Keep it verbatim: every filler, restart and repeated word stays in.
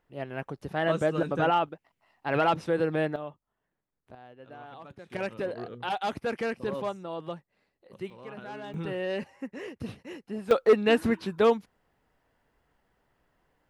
يعني انا كنت فعلا بجد اصلا لما انت بلعب، انا بلعب سبايدر مان اه. فده انا ما ده اكتر بحبكش كاركتر، ر- ر- اكتر كاركتر فن خلاص. والله. تيجي كده صباح فعلا ت... ال- تزق الناس وتشدهم